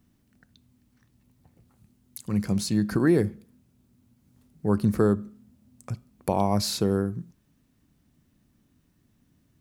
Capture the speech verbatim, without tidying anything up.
When it comes to your career, working for a boss or